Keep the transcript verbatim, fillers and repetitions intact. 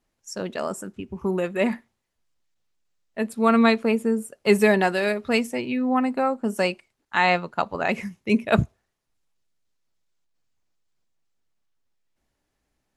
So jealous of people who live there. It's one of my places. Is there another place that you want to go? Because like I have a couple that I can think of.